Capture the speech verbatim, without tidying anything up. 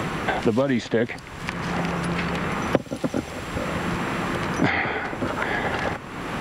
the buddy stick.